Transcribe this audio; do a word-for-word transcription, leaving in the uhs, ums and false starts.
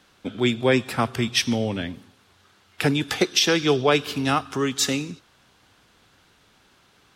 We wake up each morning. Can you picture your waking up routine?